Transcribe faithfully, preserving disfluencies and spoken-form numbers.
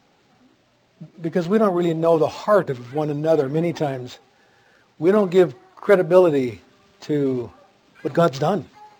because we don't really know the heart of one another many times, we don't give credibility to what God's done.